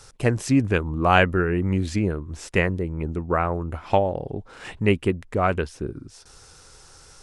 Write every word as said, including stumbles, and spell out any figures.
can see them, library, museum, standing in the round hall, naked goddesses.